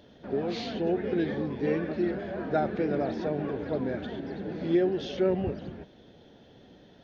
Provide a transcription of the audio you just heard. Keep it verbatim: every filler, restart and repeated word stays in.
Eu sou presidente da Federação do Comércio e eu chamo